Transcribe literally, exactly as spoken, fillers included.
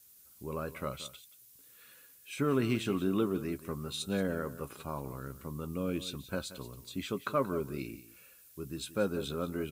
will I trust. Surely he shall deliver thee from the snare of the fowler, and from the noisome pestilence. He shall cover thee with his feathers, and under his